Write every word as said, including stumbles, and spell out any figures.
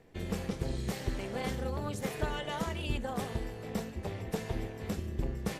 Tengo el rouge descolorido.